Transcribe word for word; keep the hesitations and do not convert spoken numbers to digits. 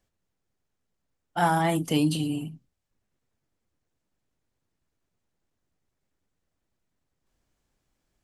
Ah, entendi.